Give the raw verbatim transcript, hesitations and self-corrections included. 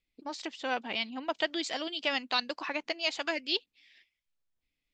مصر بسببها. يعني هم ابتدوا يسألوني كمان انتوا عندكم حاجات تانية شبه دي.